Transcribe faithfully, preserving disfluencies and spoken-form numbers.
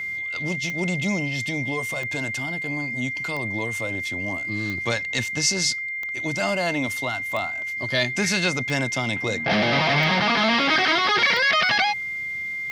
What, you, what are you doing? You're just doing glorified pentatonic? I mean, you can call it glorified if you want. Mm. But if this is, without adding a flat five. Okay. This is just a pentatonic lick.